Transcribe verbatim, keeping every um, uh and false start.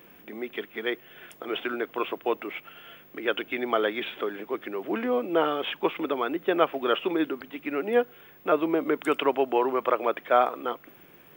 τη Μίκερ και Ρέι να με στείλουν εκπρόσωπό τους για το κίνημα αλλαγής στο Ελληνικό Κοινοβούλιο, να σηκώσουμε τα μανίκια, να αφουγκραστούμε την τοπική κοινωνία, να δούμε με ποιο τρόπο μπορούμε πραγματικά να